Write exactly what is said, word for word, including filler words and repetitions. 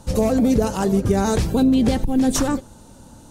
Call me the alley cat when me there on the track.